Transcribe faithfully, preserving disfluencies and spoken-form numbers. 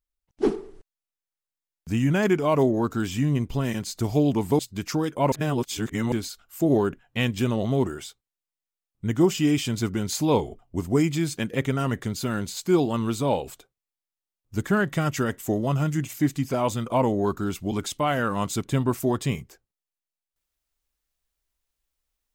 The United Auto Workers Union plans to hold a vote. Detroit Auto Analysts, Ford, and General Motors. Negotiations have been slow, with wages and economic concerns still unresolved. The current contract for one hundred fifty thousand auto workers will expire on September fourteenth.